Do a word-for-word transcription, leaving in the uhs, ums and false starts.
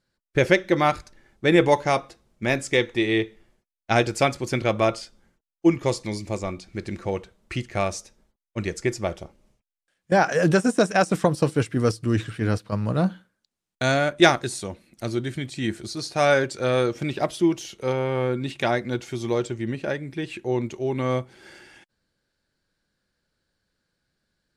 Perfekt gemacht. Wenn ihr Bock habt, manscaped punkt de, erhaltet zwanzig Prozent Rabatt und kostenlosen Versand mit dem Code PETECAST. Und jetzt geht's weiter. Ja, das ist das erste From Software-Spiel, was du durchgespielt hast, Bram, oder? Äh, ja, ist so. Also definitiv. Es ist halt, äh, finde ich, absolut äh, nicht geeignet für so Leute wie mich eigentlich. Und ohne